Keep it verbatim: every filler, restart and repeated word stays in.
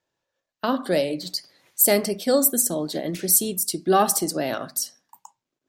Outraged, Santa kills the soldier and proceeds to blast his way out.